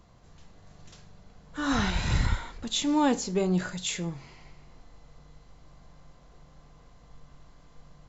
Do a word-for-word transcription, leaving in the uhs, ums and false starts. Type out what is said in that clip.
Ай, почему я тебя не хочу?